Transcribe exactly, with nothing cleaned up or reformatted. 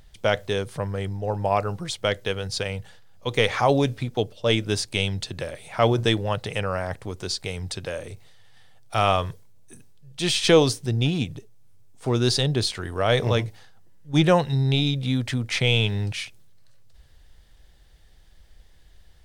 perspective, from a more modern perspective, and saying, okay, how would people play this game today? How would they want to interact with this game today? Um, just shows the need for this industry, right? Mm-hmm. Like, we don't need you to change